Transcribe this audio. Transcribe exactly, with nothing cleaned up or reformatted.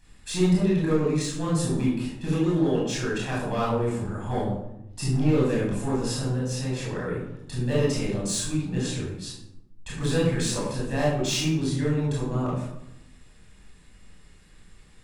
She intended to go at least once a week to the little old church half a mile away from her home, to kneel there before the sunlit sanctuary, to meditate on sweet mysteries, to present herself to that which she was yearning to love.